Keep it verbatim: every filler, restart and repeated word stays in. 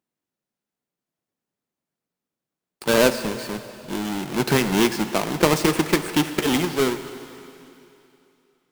É, sim, sim. E muito remix e tal. Então, assim, eu fiquei, fiquei feliz. Eu